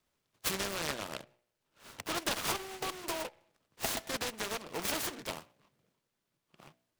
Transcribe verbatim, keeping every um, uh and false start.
진행을 해야 나가요. 그런데 한 번도 확대된 적은 없었습니다.